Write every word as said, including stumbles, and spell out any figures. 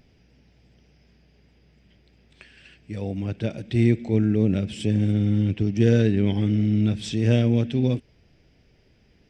يوم تأتي كل نفس تجادل عن نفسها وتوفى